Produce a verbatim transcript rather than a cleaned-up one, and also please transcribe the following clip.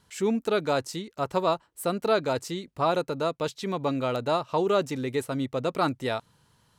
ಶೂಂತ್ರಾಗಾಚಿ ಅಥವಾ ಸಂತ್ರಾಗಾಚಿ ಭಾರತದ ಪಶ್ಚಿಮ ಬಂಗಾಳದ ಹೌರಾ ಜಿಲ್ಲೆಗೆ ಸಮೀಪದ ಪ್ರಾಂತ್ಯ.